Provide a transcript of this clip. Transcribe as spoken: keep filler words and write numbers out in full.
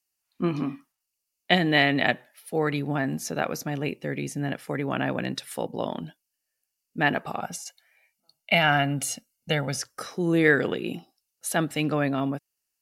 Mm-hmm. And then at forty-one, so that was my late thirties. And then at forty-one, I went into full-blown menopause. And there was clearly something going on with